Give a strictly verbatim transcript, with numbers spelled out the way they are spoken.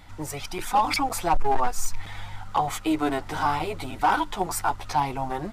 sich die Forschungslabors, auf Ebene drei die Wartungsabteilungen